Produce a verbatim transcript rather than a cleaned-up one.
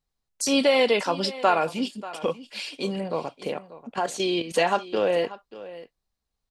찌레를 가고 싶다라는 생각도 있는 것 같아요. 다시 이제 학교에